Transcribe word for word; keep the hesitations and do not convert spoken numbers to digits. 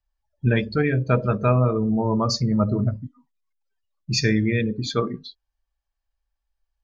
La historia está tratada de un modo más cinematográfico, y se divide en episodios.